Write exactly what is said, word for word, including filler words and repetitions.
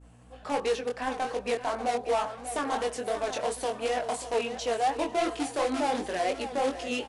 Kobiet, żeby każda kobieta mogła sama decydować o sobie, o swoim ciele, bo Polki są mądre i Polki